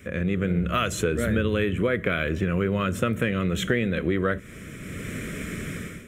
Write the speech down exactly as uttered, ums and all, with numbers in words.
And even us as right. middle-aged white guys, you know, we want something on the screen that we recognize.